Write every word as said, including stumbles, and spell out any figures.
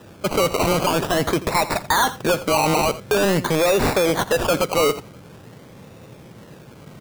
It is Amazon trying to catch up with Walmart in grocery specifically.